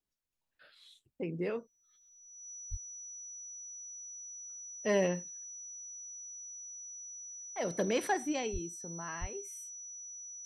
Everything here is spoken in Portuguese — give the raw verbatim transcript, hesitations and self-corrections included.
Entendeu? É. É, eu também fazia isso, mas